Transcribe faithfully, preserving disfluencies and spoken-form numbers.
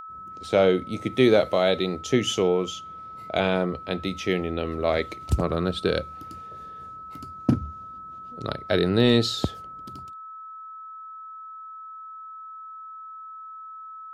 So you could do that by adding two saws um, and detuning them. Like, hold on, let's do it. Like adding this.